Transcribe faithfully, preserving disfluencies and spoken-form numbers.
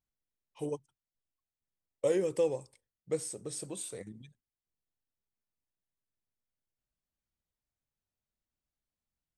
هو ايوه طبعا. بس بس بص يعني.